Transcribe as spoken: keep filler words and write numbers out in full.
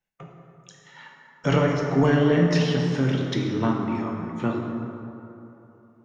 Yr oedd gweled llythyrdy Lannion fel